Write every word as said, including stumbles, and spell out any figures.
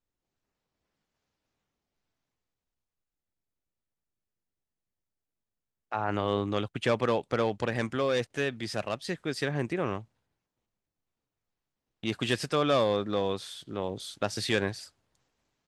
Ah, no, no lo he escuchado, pero, pero por ejemplo, este Bizarrap, si es, si era argentino o no. Y escuchaste todos los, los, los- las sesiones.